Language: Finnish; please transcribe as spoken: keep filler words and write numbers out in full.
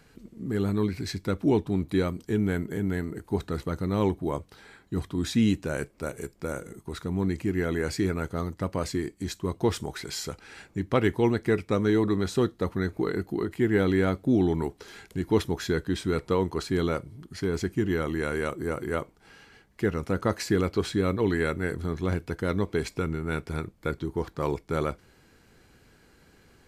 Meillähän oli siis tämä puoli tuntia ennen, ennen kohtausväikän alkua johtui siitä, että, että koska moni kirjailija siihen aikaan tapasi istua kosmoksessa, niin pari-kolme kertaa me joudumme soittaa, kun ei kirjailijaa kuulunut, niin kosmoksia kysyä, että onko siellä, siellä se kirjailija ja, ja, ja kerran tai kaksi siellä tosiaan oli ja ne sanoivat, että lähettäkää nopeasti tänne, näin, tähän täytyy kohta olla täällä.